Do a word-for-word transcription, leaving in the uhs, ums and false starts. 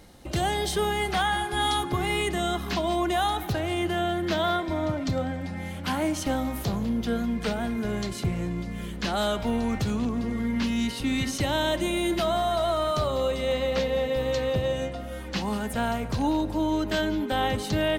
沉睡那那归的候鸟飞得那么远，还像风筝断了线，拿不住你许下的诺言。我在苦苦等待雪